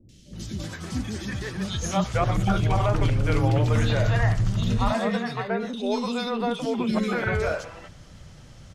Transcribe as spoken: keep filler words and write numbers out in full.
Ya ben düşmanlar koşuyorum ama onda bir şey. Ben ordu seviyoruz zaten ordu seviyoruz.